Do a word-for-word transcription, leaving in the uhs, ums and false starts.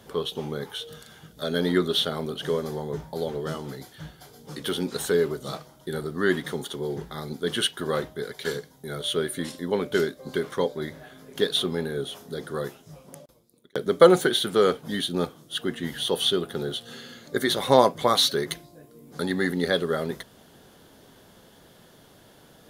personal mix, and any other sound that's going along along around me, it doesn't interfere with that. You know, they're really comfortable and they're just great bit of kit. You know, so if you, you want to do it and do it properly, get some in-ears, they're great. Okay, the benefits of uh, using the squidgy soft silicone is, if it's a hard plastic and you're moving your head around it,